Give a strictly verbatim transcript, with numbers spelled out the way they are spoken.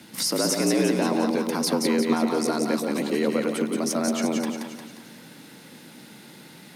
سال است که نمیره در مورد تساوی مرد و زن بخونه که یا بره تو مثلا چون